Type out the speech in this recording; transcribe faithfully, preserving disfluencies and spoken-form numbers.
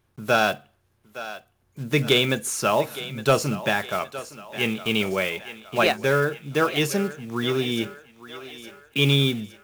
that that the game itself the game doesn't itself back up doesn't in back any up, way. Like yeah. there there isn't really any